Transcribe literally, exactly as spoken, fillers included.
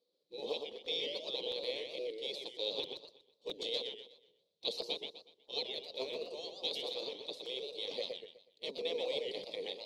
محققین علماء نے ان کی صفاحت، حجیت، تصدیق اور اتقان کو بس فہم تسلیم کیا ہے۔ ابن معین کہتے ہیں